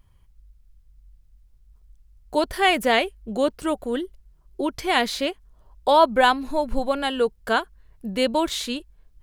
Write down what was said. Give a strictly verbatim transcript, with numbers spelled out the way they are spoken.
কোথায় যায় গোত্রকূল, উঠে আসে অব্রাহ্মভুবনাল্লোকা দেবর্ষি